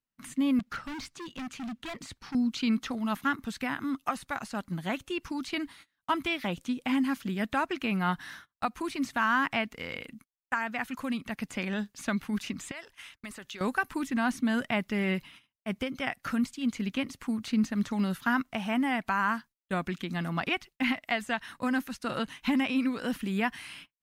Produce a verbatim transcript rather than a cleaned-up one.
sådan en kunstig intelligens Putin toner frem på skærmen og spørger så den rigtige Putin, om det er rigtigt, at han har flere dobbeltgængere. Og Putin svarer, at øh, der er i hvert fald kun en, der kan tale som Putin selv. Men så joker Putin også med, at, øh, at den der kunstige intelligens Putin, som tonede frem, at han er bare dobbeltgænger nummer et. Altså underforstået, han er en ud af flere.